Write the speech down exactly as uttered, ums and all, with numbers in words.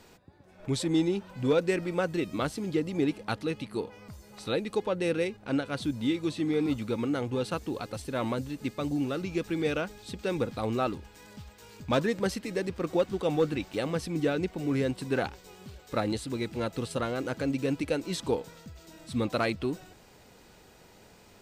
Musim ini, dua derby Madrid masih menjadi milik Atletico. Selain di Copa del Rey, anak asuh Diego Simeone juga menang dua satu atas Real Madrid di panggung La Liga Primera September tahun lalu. Madrid masih tidak diperkuat Luka Modric yang masih menjalani pemulihan cedera. Perannya sebagai pengatur serangan akan digantikan Isco. Sementara itu,